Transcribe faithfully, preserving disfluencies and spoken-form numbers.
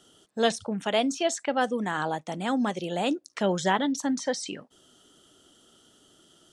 Les conferències que va donar a l'Ateneu Madrileny causaren sensació.